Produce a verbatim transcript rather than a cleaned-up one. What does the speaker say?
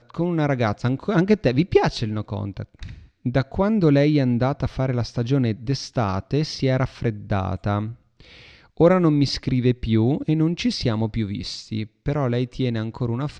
con una ragazza, anche a te vi piace il no contact? Da quando lei è andata a fare la stagione d'estate si è raffreddata. Ora non mi scrive più e non ci siamo più visti, però lei tiene ancora una